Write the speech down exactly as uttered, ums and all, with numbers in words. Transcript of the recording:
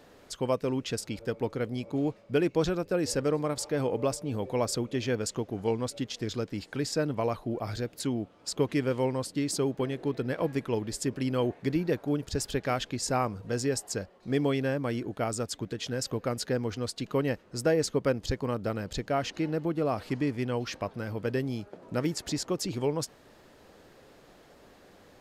Z chovatelů českých teplokrevníků byli pořadateli Severomoravského oblastního kola soutěže ve skoku volnosti čtyřletých klisen, valachů a hřebců. Skoky ve volnosti jsou poněkud neobvyklou disciplínou, kdy jde kůň přes překážky sám, bez jezdce. Mimo jiné mají ukázat skutečné skokanské možnosti koně, zda je schopen překonat dané překážky nebo dělá chyby vinou špatného vedení. Navíc při skocích volnosti